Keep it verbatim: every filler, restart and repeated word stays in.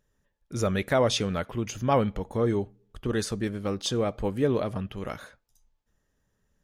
Zamykała się na klucz w małym pokoju, który sobie wywalczyła po wielu awanturach.